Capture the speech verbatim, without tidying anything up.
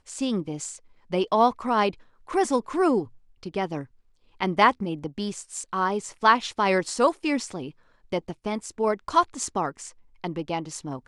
Seeing this, they all cried, "Krizzle Kroo!" together, and that made the beast's eyes flash fire so fiercely that the fence board caught the sparks and began to smoke.